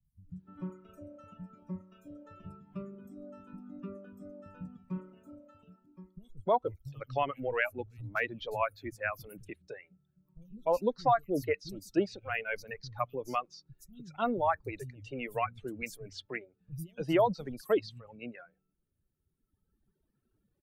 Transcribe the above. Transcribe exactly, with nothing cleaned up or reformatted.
Welcome to the Climate Water Outlook from May to July two thousand fifteen. While it looks like we'll get some decent rain over the next couple of months, it's unlikely to continue right through winter and spring, as the odds have increased for El Nino.